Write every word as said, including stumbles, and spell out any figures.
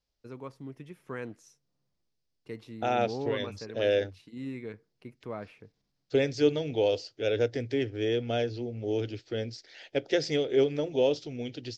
Mas eu gosto muito de Friends, que é de Ah, humor, uma Friends. série mais É. antiga. O que que tu acha? Friends eu não gosto, cara. Eu já tentei ver, mas o humor de Friends. É porque assim, eu, eu não gosto muito de